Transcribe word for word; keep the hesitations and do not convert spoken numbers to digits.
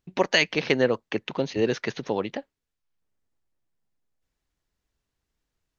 importa de qué género que tú consideres que es tu favorita?